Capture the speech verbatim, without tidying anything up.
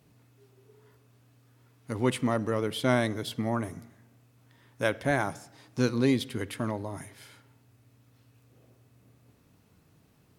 of which my brother sang this morning, that path that leads to eternal life.